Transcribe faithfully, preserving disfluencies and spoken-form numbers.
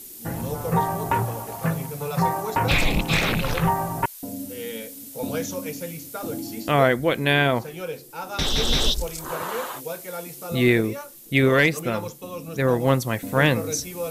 no corresponde con lo que están diciendo las encuestas. Entonces, eh, como eso, ese listado existe. Alright, what now? Señores, hagan eso por internet, igual que la lista de la you, you erased them. They were once my friends.